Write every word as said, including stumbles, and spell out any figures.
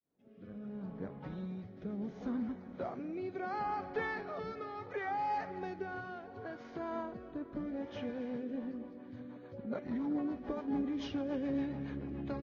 Draga, pitao sam da mi vrate ono vrijeme dane sate proljeće, da ljubav miriše.